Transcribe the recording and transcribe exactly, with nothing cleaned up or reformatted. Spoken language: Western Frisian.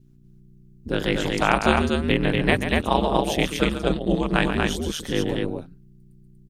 De resultaten binne net yn alle opsichten om oer nei hûs te skriuwen.